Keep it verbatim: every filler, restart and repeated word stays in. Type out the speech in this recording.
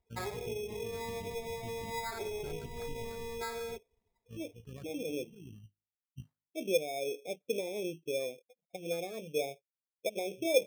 E direi, è silenzio, è una rabbia, è anche